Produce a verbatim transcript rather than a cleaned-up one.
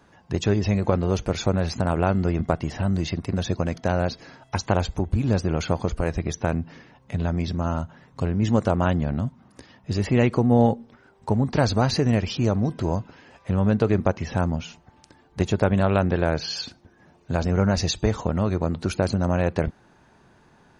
De hecho, dicen que cuando dos personas están hablando y empatizando y sintiéndose conectadas, hasta las pupilas de los ojos parece que están en la misma, con el mismo tamaño, ¿no? Es decir, hay como, como un trasvase de energía mutuo en el momento que empatizamos. De hecho, también hablan de las, las neuronas espejo, ¿no? Que cuando tú estás de una manera determinada,